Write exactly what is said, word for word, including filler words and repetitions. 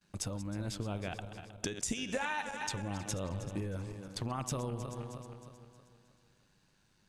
Toronto, man, that's who I got. The T-Dot? Toronto, yeah. Toronto.